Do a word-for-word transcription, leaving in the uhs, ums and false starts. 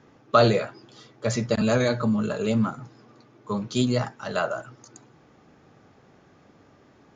Pálea, casi tan larga como la lema, con quilla alada.